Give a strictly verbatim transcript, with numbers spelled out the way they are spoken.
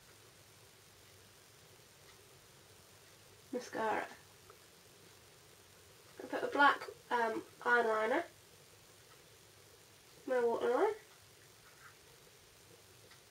mascara. I put a black um, eyeliner, my waterline,